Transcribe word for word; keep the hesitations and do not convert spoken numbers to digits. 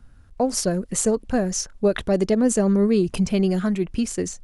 Also, a silk purse, worked by the demoiselle Marie containing a hundred pieces.